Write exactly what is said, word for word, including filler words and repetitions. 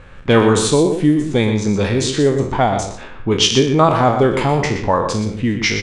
There were so few things in the history of the past which did not have their counterparts in the future.